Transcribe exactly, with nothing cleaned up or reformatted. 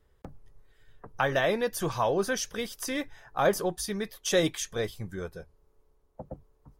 Alleine zu Hause spricht sie, als ob sie mit Jake sprechen würde.